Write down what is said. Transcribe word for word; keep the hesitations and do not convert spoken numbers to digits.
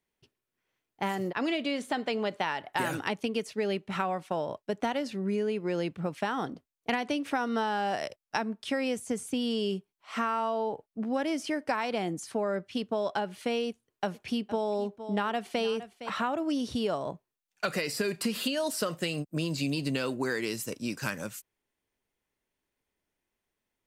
And I'm going to do something with that. Um, yeah. I think it's really powerful, but that is really, really profound. And I think from, uh, I'm curious to see how, what is your guidance for people of faith, of people, of people not of faith? Not of faith? How do we heal? Okay, so to heal something means you need to know where it is that you kind of